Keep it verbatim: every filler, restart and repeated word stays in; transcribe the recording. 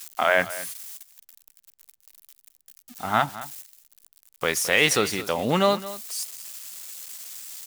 A ver. Ajá. Pues seis, Osito. Uno.